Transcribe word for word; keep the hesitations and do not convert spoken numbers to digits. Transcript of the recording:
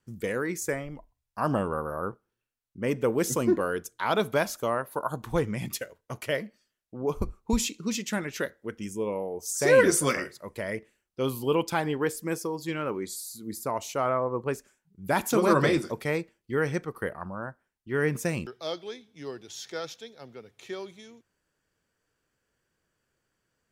very same armorer made the whistling birds out of Beskar for our boy Manto. Okay, who's she? Who's she trying to trick with these little seriously? Birds, okay, those little tiny wrist missiles, you know, that we we saw shot all over the place. That's a those weapon. Are amazing. Okay, you're a hypocrite, armorer. You're insane. You're ugly. You're disgusting. I'm going to kill you.